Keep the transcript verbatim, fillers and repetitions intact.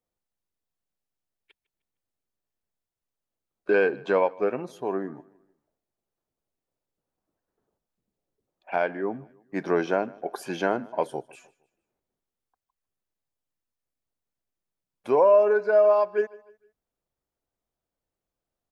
De, cevapları mı, soruyu mu? Helyum, hidrojen, oksijen, azot. Doğru cevap.